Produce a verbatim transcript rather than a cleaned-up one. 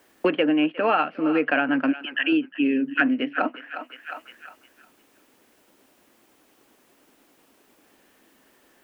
降りたくない人はその上からなんか見てたりっていう感じですか？